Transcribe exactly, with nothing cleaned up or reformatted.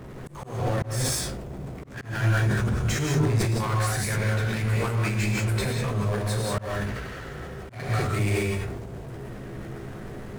chords, and I can put two of these blocks together to make one B G potential chord. That could be